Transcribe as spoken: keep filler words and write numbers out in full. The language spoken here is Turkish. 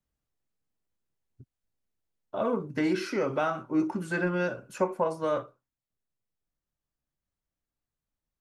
Abi değişiyor. Ben uyku düzenimi çok fazla